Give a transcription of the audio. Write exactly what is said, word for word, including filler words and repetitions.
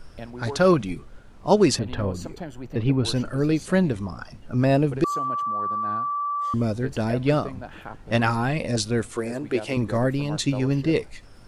I told you, always had told you, that he was an early friend of mine, a man of business. So much more than that. Your mother died young, and I, as their friend, became guardian to you and Dick.